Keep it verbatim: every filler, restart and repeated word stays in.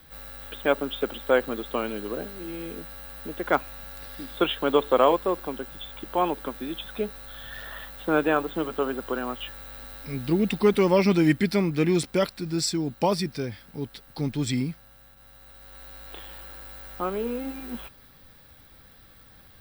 Смятам, че се представихме достойно и добре и, и така. Свършихме доста работа от към тактически план, от към физически. Се надявам да сме готови за първия мач. Другото, което е важно да ви питам, дали успяхте да се опазите от контузии? Ами...